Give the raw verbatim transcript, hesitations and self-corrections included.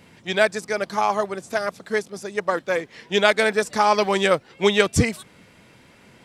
You're not just gonna call her when it's time for Christmas or your birthday. You're not gonna just call her when your when your teeth